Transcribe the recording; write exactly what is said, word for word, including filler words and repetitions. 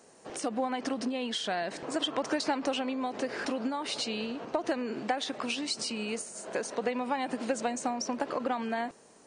Co było najtrudniejsze? Zawsze podkreślam to, że mimo tych trudności, potem dalsze korzyści z podejmowania tych wyzwań są, są tak ogromne.